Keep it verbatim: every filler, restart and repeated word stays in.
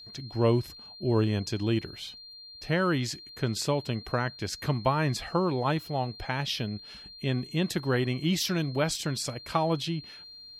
growth-oriented leaders. Terry's consulting practice combines her lifelong passion in integrating Eastern and Western psychology,